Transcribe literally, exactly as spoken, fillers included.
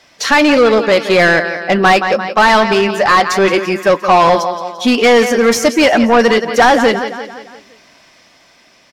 tiny little bit here, and Mike, by all means, add to it if you feel called. He is the recipient of more than a dozen